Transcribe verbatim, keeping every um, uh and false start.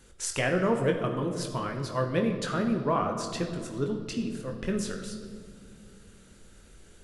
Scattered over it among the spines are many tiny rods tipped with little teeth or pincers.